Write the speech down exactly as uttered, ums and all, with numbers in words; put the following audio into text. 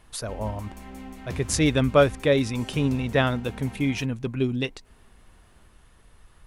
so armed. I could see them both gazing keenly down at the confusion of the blue lit